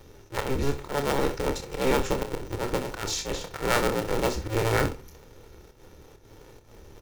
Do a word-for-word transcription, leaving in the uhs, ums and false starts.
নিজের কর্ম দেখতে পাচ্ছি এই অংশটা কাজ শেষ, আবার বাসে ফিরে গেলাম।